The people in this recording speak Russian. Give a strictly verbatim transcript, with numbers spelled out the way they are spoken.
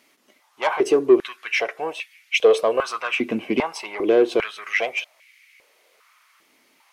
Я хотел бы тут подчеркнуть, что основной задачей конференции являются разоруженческие